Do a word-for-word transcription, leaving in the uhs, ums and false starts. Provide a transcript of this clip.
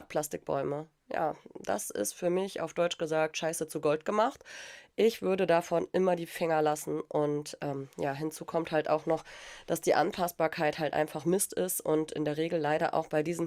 Plastikbäume. Ja, das ist für mich auf Deutsch gesagt Scheiße zu Gold gemacht. Ich würde davon immer die Finger lassen und ähm, ja, hinzu kommt halt auch noch, dass die Anpassbarkeit halt einfach Mist ist und in der Regel leider auch bei diesen